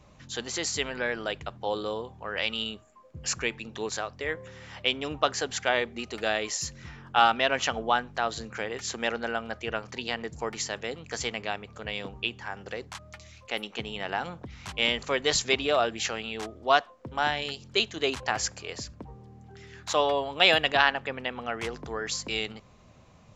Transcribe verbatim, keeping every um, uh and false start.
So this is similar like Apollo or any scraping tools out there. And yung pag-subscribe dito guys, uh, meron siyang one thousand credits. So meron na lang natirang three hundred forty-seven kasi nagamit ko na yung eight hundred kani-kanina lang. And for this video, I'll be showing you what my day-to-day task is. So ngayon, naghahanap kami ng mga realtors in